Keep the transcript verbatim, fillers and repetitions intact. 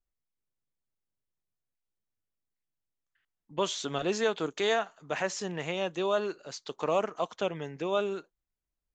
بص، ماليزيا وتركيا بحس ان هي دول استقرار اكتر من دول